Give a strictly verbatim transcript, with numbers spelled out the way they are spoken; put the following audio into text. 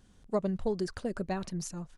Robin pulled his cloak about himself.